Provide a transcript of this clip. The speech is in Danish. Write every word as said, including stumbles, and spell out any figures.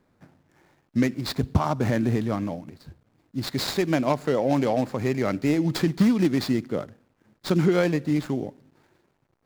Men I skal bare behandle Helligånden ordentligt. I skal simpelthen opføre ordentligt oven for Helligånden. Det er utilgiveligt, hvis I ikke gør det. Sådan hører jeg lidt Jesu ord.